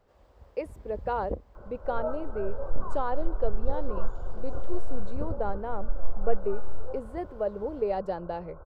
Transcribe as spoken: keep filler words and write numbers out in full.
ਇਸ ਪ੍ਰਕਾਰ ਬੀਕਾਨੇ ਦੇ ਚਾਰਣ ਕਵੀਆਂ ਨੇ ਬਿੱਠੂ ਸੁੱਜਿਓ ਦਾ ਨਾਮ ਬੜੇ ਇੱਜ਼ਤ ਵਲਵੋਂ ਲਿਆ ਜਾਂਦਾ ਹੈ।